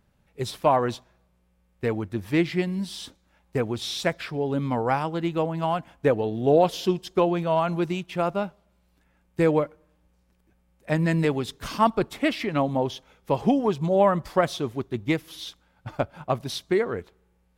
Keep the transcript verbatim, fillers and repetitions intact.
as far as there were divisions, there was sexual immorality going on, there were lawsuits going on with each other, there were, and then there was competition almost for who was more impressive with the gifts of the Spirit.